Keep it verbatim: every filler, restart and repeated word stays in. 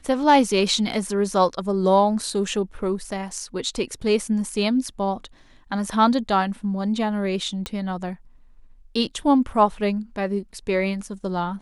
Civilization is the result of a long social process which takes place in the same spot and is handed down from one generation to another, each one profiting by the experience of the last.